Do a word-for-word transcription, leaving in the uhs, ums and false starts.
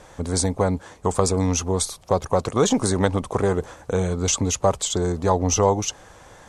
De vez em quando ele faz ali um esboço de quatro quatro dois, inclusive no decorrer uh, das segundas partes uh, de alguns jogos.